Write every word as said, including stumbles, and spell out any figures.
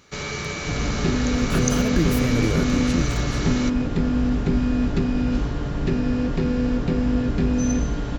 I'm not a big fan of the R P Gs.